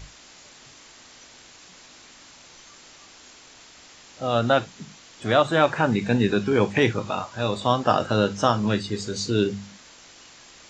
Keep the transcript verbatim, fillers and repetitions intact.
呃，那主要是要看你跟你的队友配合吧，还有双打他的站位其实是